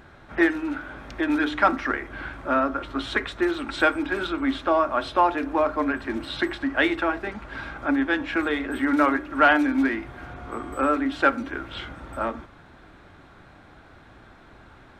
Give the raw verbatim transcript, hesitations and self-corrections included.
in in this country. Uh, that's the sixties and seventies, and we start. I started work on it in sixty-eight, I think, and eventually, as you know, it ran in the early seventies. Um,